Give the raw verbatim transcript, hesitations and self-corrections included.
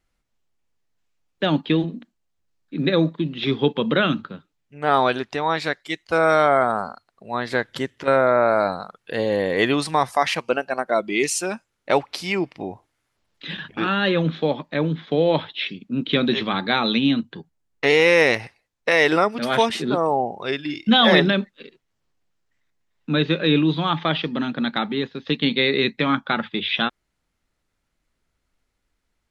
Então, que eu. É o de roupa branca? Não, ele tem uma jaqueta. Uma jaqueta. É, ele usa uma faixa branca na cabeça. É o Kill, pô. Ele- Ah, é um, for, é um forte, um que anda devagar, lento. É. É, ele não é muito Eu acho que. forte, ele- não. Ele. Não, ele É. não é. Mas ele usa uma faixa branca na cabeça. Eu sei quem que é. Ele tem uma cara fechada.